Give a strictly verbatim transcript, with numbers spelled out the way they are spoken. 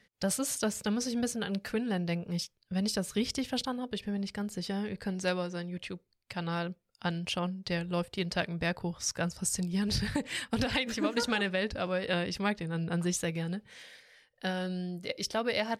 Das ist das, da muss ich ein bisschen an Quinlan denken. Ich, wenn ich das richtig verstanden habe, ich bin mir nicht ganz sicher, ihr könnt selber seinen YouTube-Kanal anschauen. Der läuft jeden Tag einen Berg hoch, ist ganz faszinierend. Und eigentlich überhaupt nicht meine Welt, aber äh, ich mag den an, an sich sehr gerne. Ähm, der, ich glaube, er hat